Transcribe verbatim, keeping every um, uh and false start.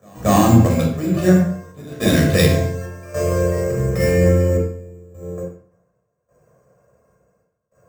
Gone from the preacher to the dinner table.